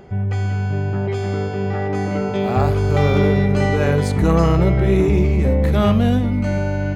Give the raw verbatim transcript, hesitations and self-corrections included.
I heard there's gonna be a coming